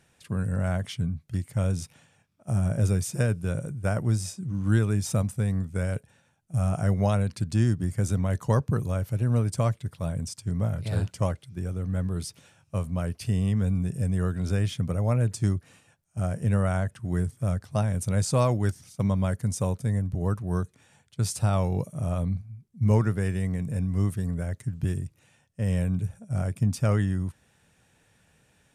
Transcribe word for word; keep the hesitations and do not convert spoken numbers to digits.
for interaction because, uh, as I said, uh, that was really something that uh, I wanted to do because in my corporate life, I didn't really talk to clients too much. Yeah. I talked to the other members of my team and the, and the organization, but I wanted to uh, interact with uh, clients. And I saw with some of my consulting and board work just how um, motivating and, and moving that could be. And uh, I can tell you